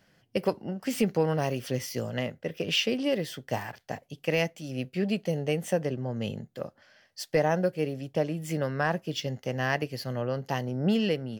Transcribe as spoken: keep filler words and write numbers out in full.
Ecco, qui si impone una riflessione, perché scegliere su carta i creativi più di tendenza del momento, sperando che rivitalizzino marchi centenari che sono lontani mille miglia